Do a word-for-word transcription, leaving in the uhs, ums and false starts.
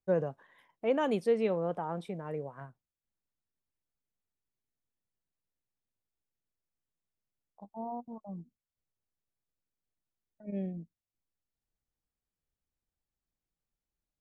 对的。哎，那你最近有没有打算去哪里玩啊？哦，嗯